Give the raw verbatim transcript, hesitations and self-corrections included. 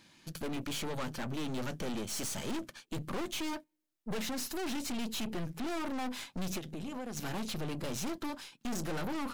жертвами пищевого отравления в отеле «Сисаид» и прочее, большинство жителей Чиппинг-Клёрна нетерпеливо разворачивали газету и с головой